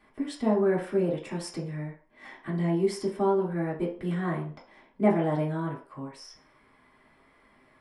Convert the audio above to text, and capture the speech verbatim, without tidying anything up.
First I were afraid of trusting her, and I used to follow her a bit behind, never letting on, of course.